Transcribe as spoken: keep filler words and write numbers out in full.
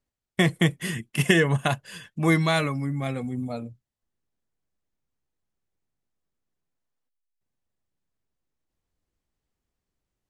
Qué va. Muy malo, muy malo, muy malo.